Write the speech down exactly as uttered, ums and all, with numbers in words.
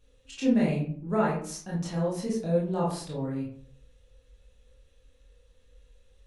Tremaine writes and tells his own love story.